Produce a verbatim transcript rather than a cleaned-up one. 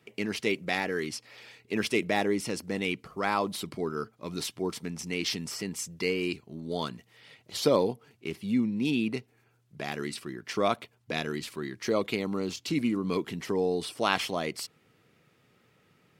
Interstate Batteries. Interstate Batteries has been a proud supporter of the Sportsman's Nation since day one. So if you need batteries for your truck, batteries for your trail cameras, T V remote controls, flashlights,